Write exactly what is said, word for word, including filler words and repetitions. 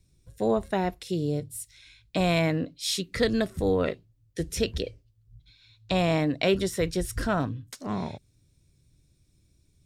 four or five kids, and she couldn't afford the ticket. And agent said, just come. Oh.